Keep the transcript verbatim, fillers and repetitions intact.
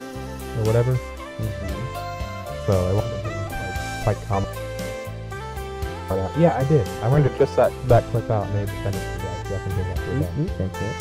or whatever. Mm-hmm. So I wanted to like quite calm. But, uh, yeah, I did. I wanted to just that that clip out and maybe send it to you guys. So I can do that. Mm-hmm. Thank you.